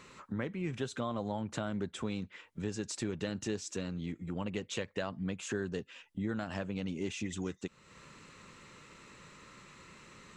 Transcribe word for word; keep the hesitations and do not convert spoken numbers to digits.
Or maybe you've just gone a long time between visits to a dentist and you, you want to get checked out and make sure that you're not having any issues with the